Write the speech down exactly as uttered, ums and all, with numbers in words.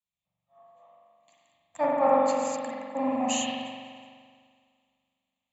Как бороться с грибковой мышью?